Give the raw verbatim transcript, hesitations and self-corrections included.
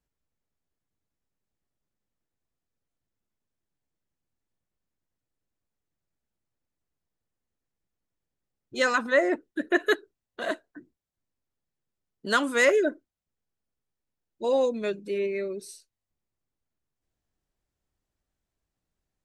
E ela veio? Não veio? Oh, meu Deus.